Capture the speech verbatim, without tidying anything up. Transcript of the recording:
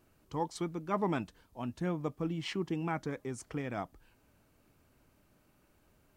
talks with the government until the police shooting matter is cleared up.